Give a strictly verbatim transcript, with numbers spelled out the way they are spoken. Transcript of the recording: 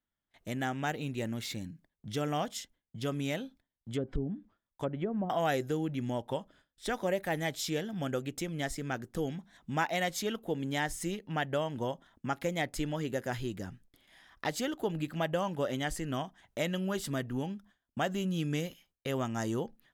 e nam mar Indian Ocean. Joloch, jomiel, jothum, kod joma oa e dhoudi moko chokore kanyachiel mondo gitim nyasi mag thum, ma en achiel kuom nyasi madongo ma Kenya timo higa ka higa. Achiel kuom gik madongo e nyasino en ng'wech maduong' madhi nyime e wang'ayo